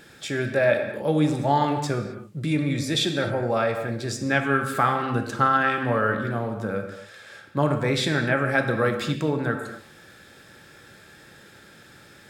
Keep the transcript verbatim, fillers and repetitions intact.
that always longed to be a musician their whole life and just never found the time or, you know, the motivation or never had the right people in their